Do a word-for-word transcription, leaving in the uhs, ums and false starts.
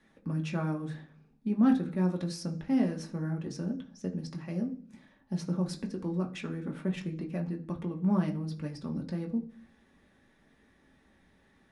"My child, you might have gathered us some pears for our dessert," said Mister Hale, as the hospitable luxury of a freshly decanted bottle of wine was placed on the table.